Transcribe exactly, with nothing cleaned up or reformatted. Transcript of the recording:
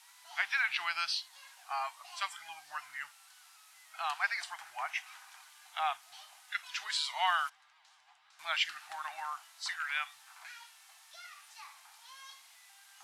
I did enjoy this. Uh, sounds like a little bit more than you. Um, I think it's worth a watch. Um, if the choices are Last Unicorn or Secret M,